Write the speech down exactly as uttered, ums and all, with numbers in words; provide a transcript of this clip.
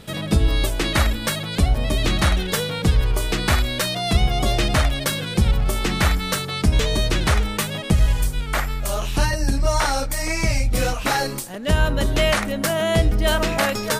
أنا مليت من جرحك